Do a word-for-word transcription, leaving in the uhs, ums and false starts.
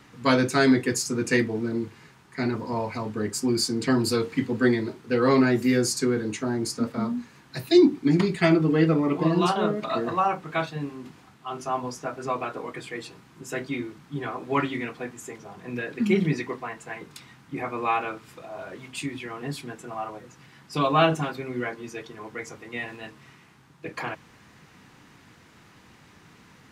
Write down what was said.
by the time it gets to the table, then kind of all hell breaks loose in terms of people bringing their own ideas to it and trying stuff mm-hmm. out. I think maybe kind of the way that a lot of well, bands a lot work, of uh, a lot of percussion ensemble stuff is all about the orchestration. It's like you, you know, what are you going to play these things on? And the, the cage music we're playing tonight, you have a lot of, uh, you choose your own instruments in a lot of ways. So a lot of times when we write music, you know, we'll bring something in and then the kind of